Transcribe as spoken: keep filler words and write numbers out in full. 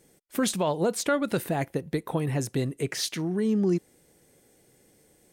First of all, let's start with the fact that Bitcoin has been extremely